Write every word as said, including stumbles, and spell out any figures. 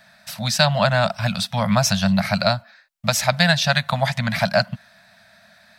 وسام وأنا هالأسبوع ما سجلنا حلقة، بس حبينا نشارككم واحدة من حلقاتنا